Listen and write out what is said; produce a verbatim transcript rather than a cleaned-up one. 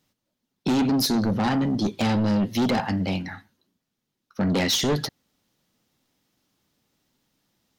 Ebenso gewannen die Ärmel wieder Anhänger. Von der Schulter